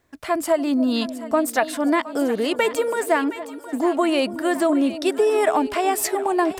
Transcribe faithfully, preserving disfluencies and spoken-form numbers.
थानसालिनि कनस्ट्राक्शना ओरैबायदि मोजां, गुबैयै गोजौनि गिदिर अन्थाइआ सोमोनांथाव!